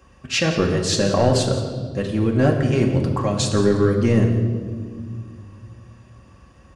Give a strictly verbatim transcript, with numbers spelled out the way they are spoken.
Shepard had said also that he would not be able to cross the river again.